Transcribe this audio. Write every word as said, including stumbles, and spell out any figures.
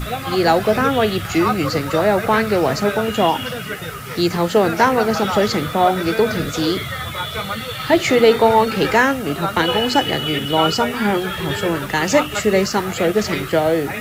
二樓嘅單位業主完成咗有關嘅維修工作，而投訴人單位嘅滲水情況亦都停止。喺處理個案期間，聯合辦公室人員耐心向投訴人解釋處理滲水嘅程序。